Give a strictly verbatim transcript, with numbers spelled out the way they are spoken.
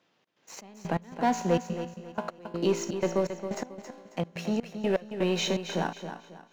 Saint Barnabas Lake Parkway is Meadow's Center and P U P Recreation Club.